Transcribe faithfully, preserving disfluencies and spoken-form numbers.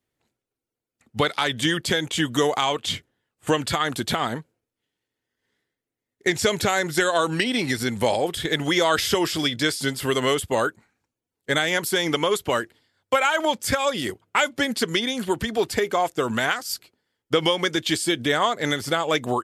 but I do tend to go out from time to time. And sometimes there are meetings involved, and we are socially distanced for the most part. And I am saying the most part. But I will tell you, I've been to meetings where people take off their mask the moment that you sit down, and it's not like we're